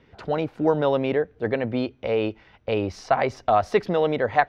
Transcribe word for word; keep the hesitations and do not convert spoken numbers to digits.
twenty-four millimeter. They're going to be a, a size uh, six millimeter hex